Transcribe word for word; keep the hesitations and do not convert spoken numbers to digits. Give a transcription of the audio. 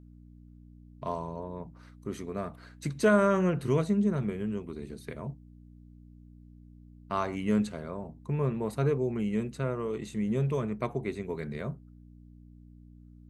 아, 그러시구나. 직장을 들어가신 지는 한 몇 년 정도 되셨어요? 아, 이 년 차요? 그러면 뭐 사대보험을 이 년 차로, 지금 이 년 동안 받고 계신 거겠네요?